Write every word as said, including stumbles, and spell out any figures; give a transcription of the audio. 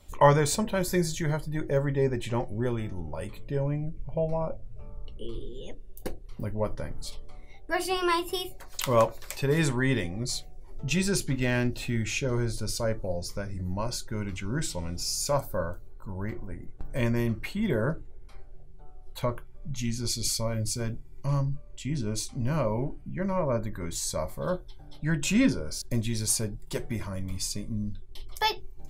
Are there sometimes things that you have to do every day that you don't really like doing a whole lot? Yep. Like what things? Brushing my teeth. Well, today's readings, Jesus began to show his disciples that he must go to Jerusalem and suffer greatly. And then Peter took Jesus aside and said, um, Jesus, no, you're not allowed to go suffer. You're Jesus. And Jesus said, get behind me, Satan. But